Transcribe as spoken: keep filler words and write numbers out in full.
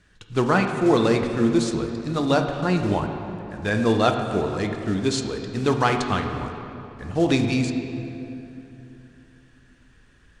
The right foreleg through the slit in the left hind one, and then the left foreleg through the slit in the right hind one, and holding these